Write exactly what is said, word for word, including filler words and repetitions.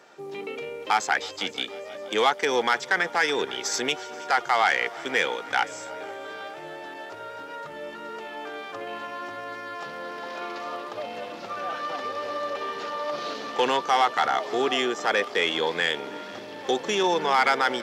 朝しちじ、夜明けを待ちかねたように澄み切った川へ船を出す。この川から放流されてよねん、北洋の荒波